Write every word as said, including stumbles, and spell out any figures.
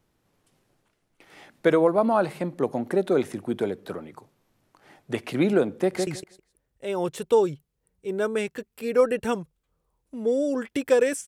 Pero volvamos al ejemplo concreto del circuito electrónico. Describirlo en texto. ऐं ओचितो ई इन में हिकु कीड़ो ॾिठमि, मूं उल्टी करेसि